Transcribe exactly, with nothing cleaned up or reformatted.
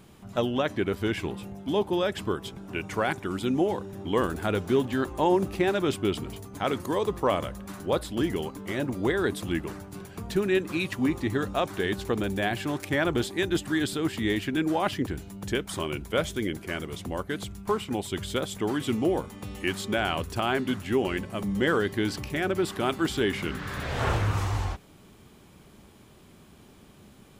Elected officials, local experts, detractors, and more. Learn how to build your own cannabis business, how to grow the product, what's legal, and where it's legal. Tune in each week to hear updates from the National Cannabis Industry Association in Washington, tips on investing in cannabis markets, personal success stories, and more. It's now time to join America's Cannabis Conversation.